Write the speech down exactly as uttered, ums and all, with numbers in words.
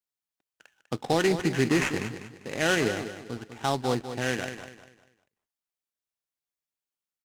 According to tradition, the area was a cowboy's paradise.